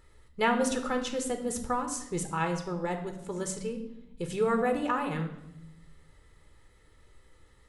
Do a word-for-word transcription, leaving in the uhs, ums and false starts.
"Now, Mister Cruncher," said Miss Pross, whose eyes were red with felicity, "if you are ready, I am."